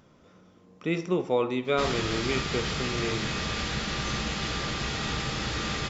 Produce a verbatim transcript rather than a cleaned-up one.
please look for Livia when you reach Preston Lane